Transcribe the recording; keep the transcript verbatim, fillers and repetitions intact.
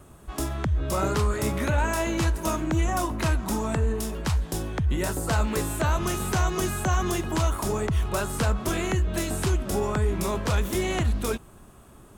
Порой играет во мне алкоголь. Я самый-самый-самый-самый плохой, позабытый судьбой. Но поверь, только